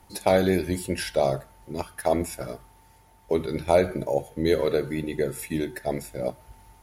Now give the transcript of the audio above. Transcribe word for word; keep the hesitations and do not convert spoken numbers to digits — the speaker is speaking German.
Die Teile riechen stark nach Kampfer und enthalten auch mehr oder weniger viel Kampfer.